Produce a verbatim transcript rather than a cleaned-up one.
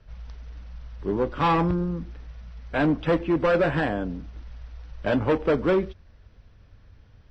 We will come and take you by the hand and hope the great